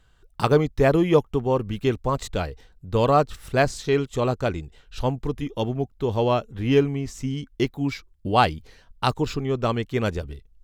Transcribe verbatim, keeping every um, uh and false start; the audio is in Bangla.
আগামী তেরোই অক্টোবর বিকেল পাঁচটায় দরাজ ফ্ল্যাশ সেল চলাকালীন সম্প্রতি অবমুক্ত হওয়া রিয়েলমি সি একুশ ওয়াই আকর্ষণীয় দামে কেনা যাবে